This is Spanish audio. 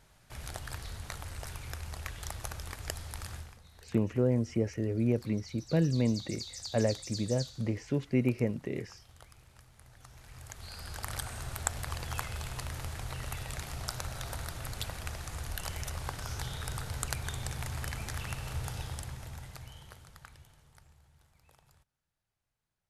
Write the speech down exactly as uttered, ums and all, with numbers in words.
Su influencia se debía principalmente a la actividad de sus dirigentes.